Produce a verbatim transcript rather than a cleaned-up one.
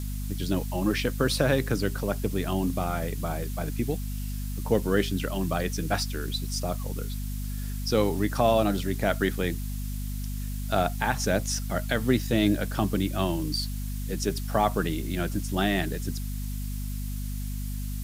like there's no ownership per se, because they're collectively owned by by by the people. The corporations are owned by its investors, its stockholders. So recall, and I'll just recap briefly, uh, assets are everything a company owns. It's its property, you know, it's its land, it's its